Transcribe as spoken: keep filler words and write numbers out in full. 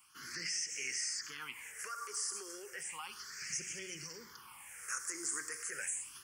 This is scary. But it's small, it's light, it's a cleaning hole. That thing's ridiculous.